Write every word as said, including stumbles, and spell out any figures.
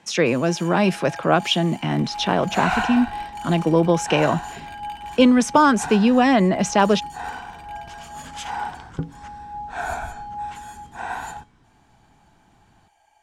It was rife with corruption and child trafficking on a global scale. In response, the U N established